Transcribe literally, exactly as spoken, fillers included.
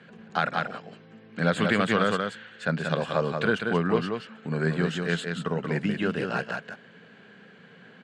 Árrago. En las últimas horas, horas se han desalojado tres pueblos, uno de ellos es Robledillo de Gata.